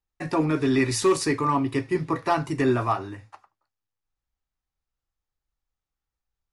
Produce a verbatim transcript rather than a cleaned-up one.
Diventa una delle risorse economiche più importanti della valle.